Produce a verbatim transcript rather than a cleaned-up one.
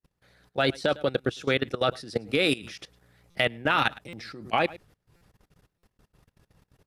lights up when the Persuaded Deluxe is engaged and not in true bypass.